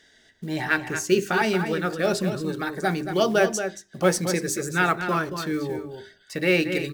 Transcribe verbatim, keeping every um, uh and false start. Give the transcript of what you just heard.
Me'hakesefayim, we're not to ask him who is makas. I mean, bloodlets. The person can say this does not apply to today, getting